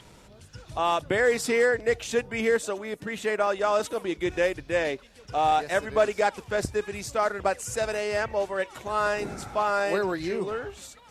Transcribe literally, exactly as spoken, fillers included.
Uh, Barry's here. Nick should be here, so we appreciate all y'all. It's going to be a good day today. Uh, yes, everybody got the festivities started about seven a.m. over at Klein's Fine Where were you? Jewelers.